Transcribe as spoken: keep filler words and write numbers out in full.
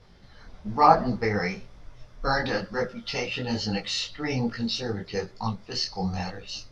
Roddenberry earned a reputation as an extreme conservative on fiscal matters.